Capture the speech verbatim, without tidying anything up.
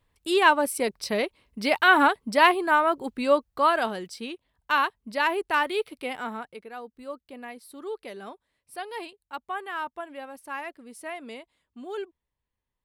ई आवश्यक छै जे अहाँ जाहि नामक उपयोग कऽ रहल छी आ जाहि तारीखकेँ अहाँ एकरा उपयोग कयनाय शुरू कयलहुँ, सङ्गहि अपन आ अपन व्यवसायक विषयमे मूल।